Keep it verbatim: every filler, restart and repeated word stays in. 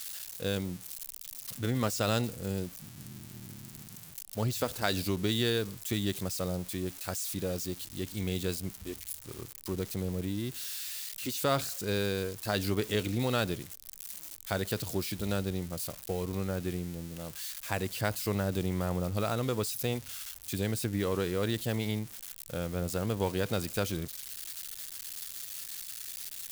ببین مثلا ما هیچ وقت تجربه توی یک مثلا توی یک تصویر از یک یک ایمیج از یک پروداکت معماری هیچ وقت تجربه اقلیمو نداریم، حرکت خورشید رو نداریم، مثلا بارون رو نداریم، نمیدونم حرکت رو نداریم معمولا. حالا الان به واسطه این چیزایی مثل وی آر و ای آر یه کمی این به نظرم به واقعیت نزدیکتر شده.